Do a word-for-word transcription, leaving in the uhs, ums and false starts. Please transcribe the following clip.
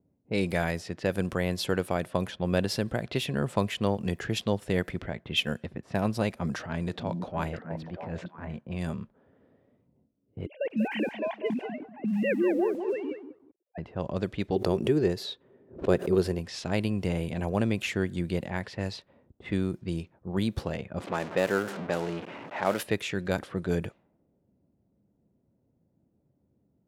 Hey guys, it's Evan Brand, certified functional medicine practitioner, functional nutritional therapy practitioner. If it sounds like I'm trying to talk quiet, it's because I am. It, I tell other people don't do this, but it was an exciting day, and I want to make sure you get access to the replay of my Better Belly How to Fix Your Gut for Good